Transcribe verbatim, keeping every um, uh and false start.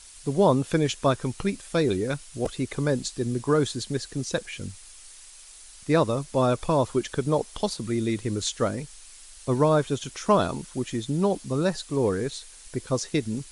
The one finished by complete failure what he commenced in the grossest misconception. The other, by a path which could not possibly lead him astray, arrived at a triumph which is not the less glorious because hidden